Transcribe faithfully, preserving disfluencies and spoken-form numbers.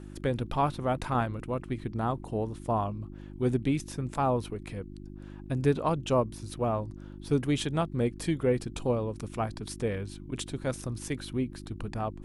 spent a part of our time at what we could now call the farm, where the beasts and fowls were kept, and did odd jobs as well, so that we should not make too great a toil of the flight of stairs, which took us some six weeks to put up.